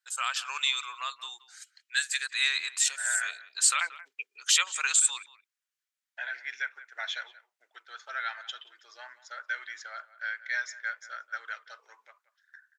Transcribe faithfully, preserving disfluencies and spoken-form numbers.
في العاشر روني رونالدو، الناس دي كانت ايه انت شايف أنا- الصراحه شايف الفريق السوري؟ انا الجيل ده كنت بعشقه، وكنت بتفرج على ماتشاته بانتظام، سواء دوري سواء آه، كاس ك- سواء دوري ابطال اوروبا.